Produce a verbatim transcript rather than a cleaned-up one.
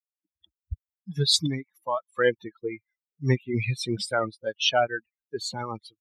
The snake fought frantically, making hissing sounds that shattered the silence of